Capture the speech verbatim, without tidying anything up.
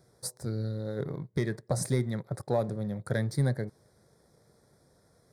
перед последним откладыванием карантина, как